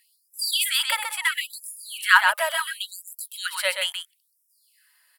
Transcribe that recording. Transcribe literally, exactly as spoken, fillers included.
స్వీకరించిన జాబితాలో పోల్చండి.